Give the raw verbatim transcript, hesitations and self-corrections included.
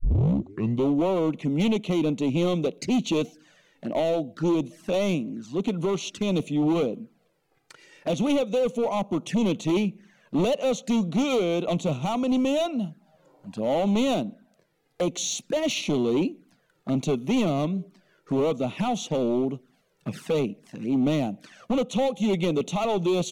in the Word, communicate unto him that teacheth and all good things. Look at verse ten if you would. As we have therefore opportunity, let us do good unto how many men? Unto all men, especially unto them who are of the household of faith. Amen. I want to talk to you again. The title of this